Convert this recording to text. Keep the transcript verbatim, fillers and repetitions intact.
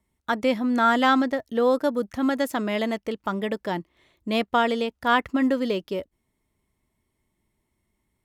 അദ്ദേഹം നാലാമത് ലോക ബുദ്ധമത സമ്മേളനത്തിൽ പങ്കെടുക്കാൻ നേപ്പാളിലെ കാഠ്മണ്ഡുവിലേക്ക്